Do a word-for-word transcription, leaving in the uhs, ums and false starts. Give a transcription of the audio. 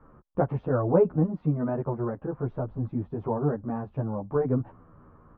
Doctor Sarah Wakeman, Senior Medical Director for Substance Use Disorder at Mass General Brigham,